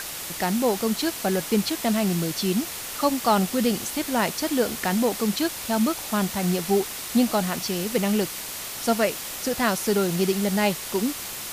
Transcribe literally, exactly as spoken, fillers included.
Cán bộ công chức và Luật viên chức năm hai nghìn không trăm mười chín không còn quy định xếp loại chất lượng cán bộ công chức theo mức hoàn thành nhiệm vụ nhưng còn hạn chế về năng lực. Do vậy, dự thảo sửa đổi nghị định lần này cũng